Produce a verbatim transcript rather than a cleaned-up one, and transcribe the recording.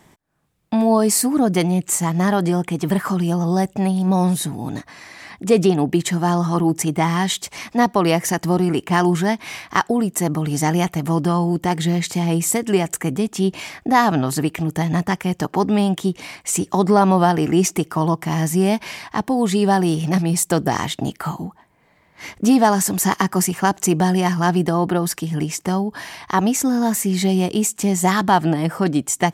Môj súrodenec sa narodil, keď vrcholil letný monzún. Dedinu bičoval horúci dážď, na poliach sa tvorili kaluže a ulice boli zaliate vodou, takže ešte aj sedliacké deti, dávno zvyknuté na takéto podmienky, si odlamovali listy kolokázie a používali ich namiesto dáždnikov. Dívala som sa, ako si chlapci balia hlavy do obrovských listov a myslela si, že je iste zábavné chodiť s takým